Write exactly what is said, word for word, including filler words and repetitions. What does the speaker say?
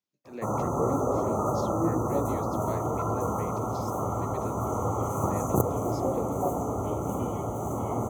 Electrical fields were produced by Midland Metals Limited of Leamington Spa.